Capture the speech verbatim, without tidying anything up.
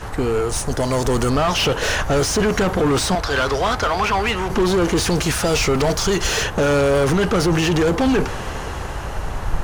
que sont en ordre de marche. Euh, c'est le cas pour le centre et la droite. Alors moi j'ai envie de vous poser la question qui fâche d'entrée. Euh, vous n'êtes pas obligé d'y répondre, mais